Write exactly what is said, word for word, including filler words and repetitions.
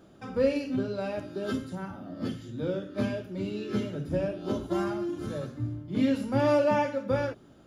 Baby laughed at the time. She looked at me in a terrible frown. She said, "You smell like a bird."